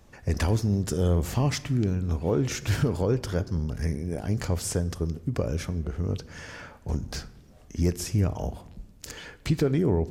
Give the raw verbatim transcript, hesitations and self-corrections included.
In tausend äh, Fahrstühlen, Rollstü- Rolltreppen, äh, Einkaufszentren, überall schon gehört und jetzt hier auch. Peter Nero